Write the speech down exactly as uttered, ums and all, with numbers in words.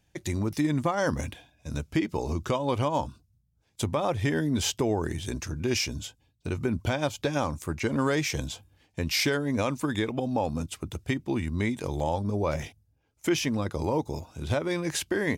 connecting with the environment and the people who call it home. It's about hearing the stories and traditions that have been passed down for generations and sharing unforgettable moments with the people you meet along the way. Fishing like a local is having an experience